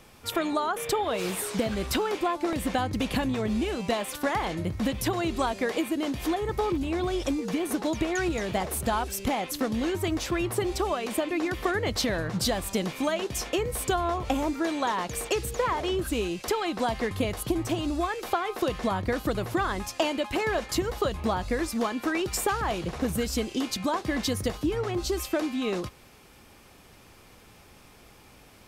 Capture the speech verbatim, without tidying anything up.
For lost toys, then the Toy Blocker is about to become your new best friend. The Toy Blocker is an inflatable, nearly invisible barrier that stops pets from losing treats and toys under your furniture. Just inflate, install, and relax. It's that easy. Toy Blocker kits contain one five-foot blocker for the front and a pair of two-foot blockers, one for each side. Position each blocker just a few inches from view.